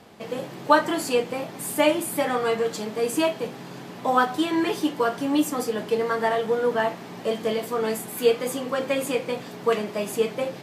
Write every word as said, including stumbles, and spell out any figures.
cuatro siete seis cero nueve ocho siete. O aquí en México, aquí mismo, si lo quieren mandar a algún lugar, el teléfono es siete cinco siete, cuatro siete